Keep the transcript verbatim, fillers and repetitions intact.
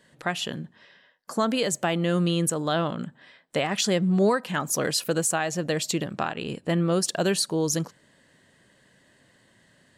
depression. Columbia is by no means alone. They actually have more counselors for the size of their student body than most other schools, including